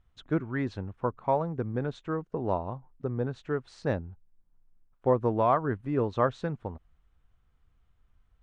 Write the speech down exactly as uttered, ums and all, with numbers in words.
It's good reason for calling the minister of the law the minister of sin, for the law reveals our sinfulness.